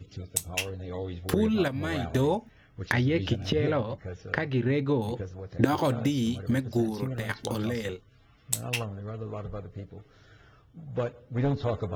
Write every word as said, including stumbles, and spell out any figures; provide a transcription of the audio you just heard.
Pul la mai do aye kichelo kagirego doko di meguru de olel. Not alone, there are a lot of other people, but we don't talk about